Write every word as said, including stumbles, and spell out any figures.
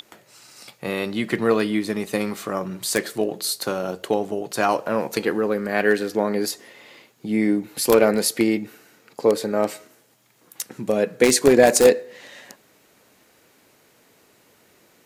And you can really use anything from six volts to twelve volts out. I don't think it really matters as long as you slow down the speed close enough. But basically that's it.